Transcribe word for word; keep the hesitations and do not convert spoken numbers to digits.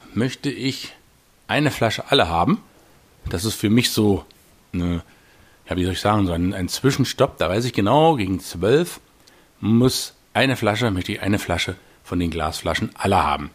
möchte ich eine Flasche alle haben. Das ist für mich so eine, ja, wie soll ich sagen, so ein, ein Zwischenstopp. Da weiß ich genau, gegen zwölf muss eine Flasche, möchte ich eine Flasche von den Glasflaschen alle haben.